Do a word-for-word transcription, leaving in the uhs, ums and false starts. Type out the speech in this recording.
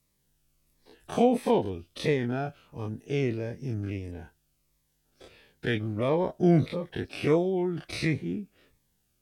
Có phobal téma an éile I mbliana. Beidh rogha úntaach de ceol cluichí